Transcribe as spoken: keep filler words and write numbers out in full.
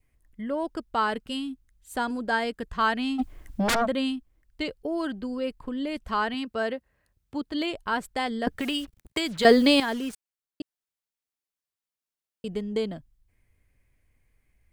लोक पार्कें, सामुदायक थाह्‌रें, मंदरें ते होर दुए खु'ल्ले थाह्‌रें पर पुतले आस्तै लकड़ी ते जलने आह्‌ली दिंदे न।